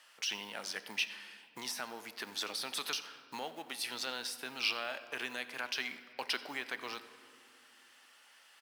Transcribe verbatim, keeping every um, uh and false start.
czynienia z jakimś niesamowitym wzrostem, co też mogło być związane z tym, że rynek raczej oczekuje tego, że